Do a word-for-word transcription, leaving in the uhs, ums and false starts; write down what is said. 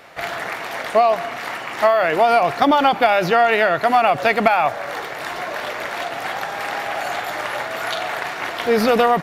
Well, all right. Well, no, come on up, guys. You're already here. Come on up. Take a bow. These are the